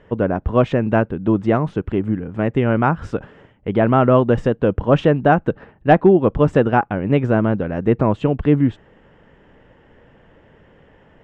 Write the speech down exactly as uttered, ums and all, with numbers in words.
de la prochaine date d'audience prévue le vingt et un mars. Également, lors de cette prochaine date, la Cour procédera à un examen de la détention prévue